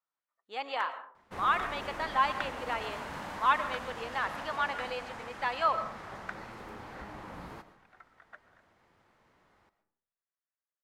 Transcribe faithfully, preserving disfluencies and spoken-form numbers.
ஏன்யா மாடு மேய்க்கத்தான் லாய்க்கு இருக்கிறாயே, மாடு மேய்ப்பது என்ன அதிகமான வேலை என்று நினைத்தாயோ?